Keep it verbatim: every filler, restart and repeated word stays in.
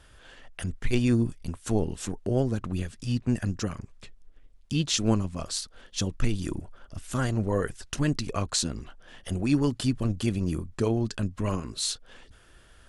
and pay you in full for all that we have eaten and drunk. Each one of us shall pay you a fine worth twenty oxen, and we will keep on giving you gold and bronze,